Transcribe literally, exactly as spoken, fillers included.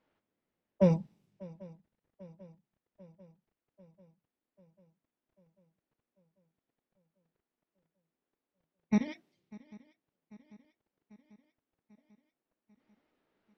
어. 응?